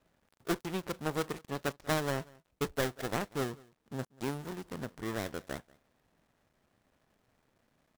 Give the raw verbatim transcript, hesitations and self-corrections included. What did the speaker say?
Ученикът на вътрешната сфера е тълковател на символите на природата.